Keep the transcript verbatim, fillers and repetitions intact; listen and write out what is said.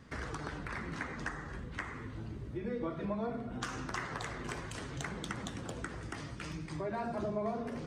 विवेक भट्टी मगर, कैलाश थापा मगर,